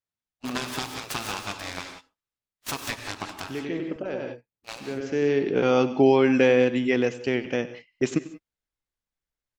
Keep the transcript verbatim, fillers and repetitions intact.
लेकिन पता है, जैसे गोल्ड है, रियल एस्टेट है, इसमें